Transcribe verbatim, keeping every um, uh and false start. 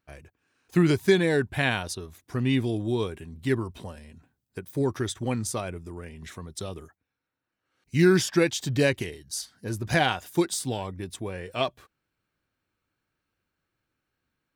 through the thin-aired pass of primeval wood and gibber plain that fortressed one side of the range from its other. Years stretched to decades as the path foot-slogged its way up